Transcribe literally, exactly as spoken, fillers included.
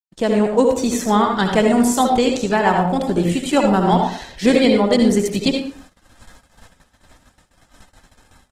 Camion aux petits soins, un camion de santé qui va à la rencontre des futures mamans. Je lui ai demandé de nous expliquer